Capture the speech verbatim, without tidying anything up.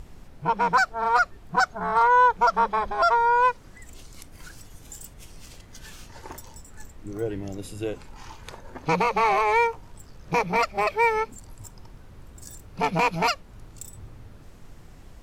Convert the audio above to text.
You ready, man? This is it.